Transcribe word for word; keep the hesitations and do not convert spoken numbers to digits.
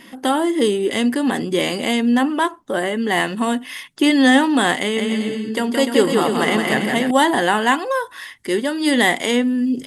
tới thì em cứ mạnh dạn em nắm bắt rồi em làm thôi. Chứ nếu mà em trong cái trường hợp mà em cảm thấy quá là lo lắng á, kiểu giống như là em